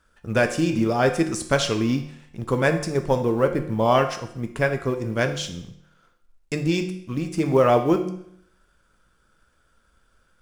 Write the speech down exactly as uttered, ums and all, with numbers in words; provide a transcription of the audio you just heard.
and that he delighted especially in commenting upon the rapid march of mechanical invention. Indeed, lead him where I would,